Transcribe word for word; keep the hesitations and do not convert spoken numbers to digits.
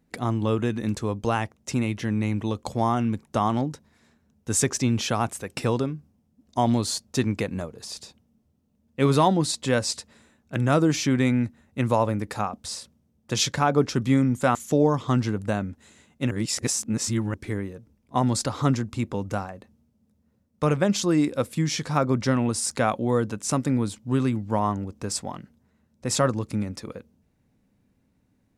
unloaded into a black teenager named Laquan McDonald, the sixteen shots that killed him almost didn't get noticed. It was almost just another shooting involving the cops. The Chicago Tribune found four hundred of them in a recent period. Almost one hundred people died. But eventually, a few Chicago journalists got word that something was really wrong with this one. They started looking into it.